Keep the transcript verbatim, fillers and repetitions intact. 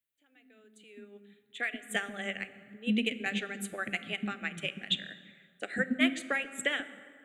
Every time I go to try to sell it, I need to get measurements for it, and I can't find my tape measure. So her next right step